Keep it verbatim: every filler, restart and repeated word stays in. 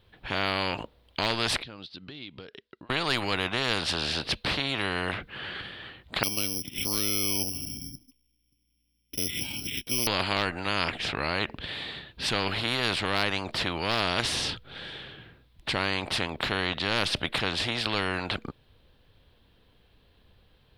how all this comes to be. But really what it is, is it's Peter coming through the school of hard knocks, right? So he is writing to us, trying to encourage us, because he's learned